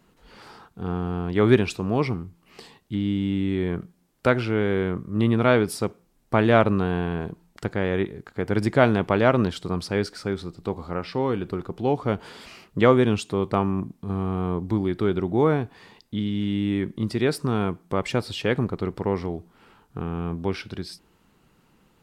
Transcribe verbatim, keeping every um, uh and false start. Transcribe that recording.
Я уверен, что можем. И также мне не нравится полярная, такая какая-то радикальная полярность, что там Советский Союз — это только хорошо или только плохо. Я уверен, что там э, было и то, и другое. И интересно пообщаться с человеком, который прожил э, больше тридцати